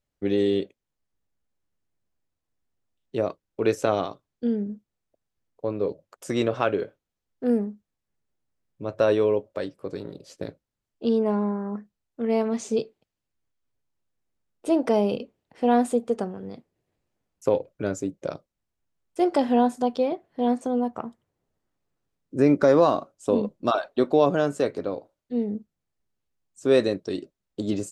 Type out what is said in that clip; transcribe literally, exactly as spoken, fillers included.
ぶり。いや、俺さ、うん。今度、次の春、うん。またヨーロッパ行くことにして。いいなぁ。羨ましい。前回、フランス行ってたもんね。そう、フランス行った。前回フランスだけフランスの中前回は、うん。そう、まあ旅行はフランスやけど、うん。スウェーデンとイイギリス